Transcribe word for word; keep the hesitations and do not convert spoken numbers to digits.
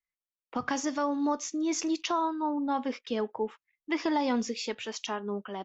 Pokazywał moc niezliczoną nowych kiełków, wychylających się przez czarną glebę.